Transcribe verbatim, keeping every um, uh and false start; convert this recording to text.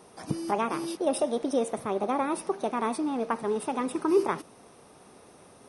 pra garagem. E eu cheguei e pedi eles pra sair da garagem, porque a garagem, né, meu patrão ia chegar, não tinha como entrar.